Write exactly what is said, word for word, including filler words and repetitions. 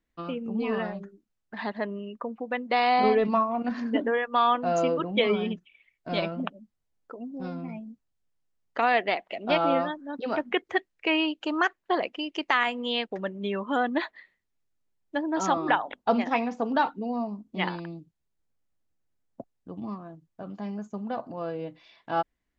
Ờ, Phim đúng như là rồi. hoạt hình Kung Fu Panda, Doraemon. Doraemon, siêu Ờ, bút chì. đúng rồi. Dạ, Ờ. cũng Ừ. hay. Coi ở rạp cảm giác như Ờ, nó nó nhưng nó mà kích thích cái cái mắt với lại cái cái tai nghe của mình nhiều hơn á, nó nó sống ờ, động. âm Dạ. thanh nó sống động đúng không? Ừ, Dạ. đúng rồi, âm thanh nó sống động rồi.